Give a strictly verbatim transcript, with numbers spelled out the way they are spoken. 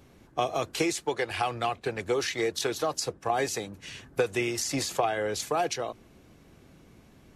a casebook on how not to negotiate, so it's not surprising that the ceasefire is fragile.